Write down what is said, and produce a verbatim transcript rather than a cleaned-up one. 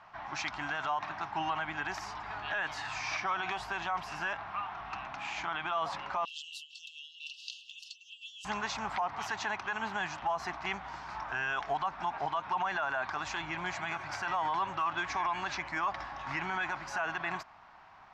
Bu şekilde rahatlıkla kullanabiliriz. Evet, şöyle göstereceğim size. Şöyle birazcık kal. Yüzünde şimdi farklı seçeneklerimiz mevcut. Bahsettiğim e, odak odaklama ile alakalı. Şöyle yirmi üç megapikseli alalım. dörde üç oranında çekiyor. yirmi megapikselde benim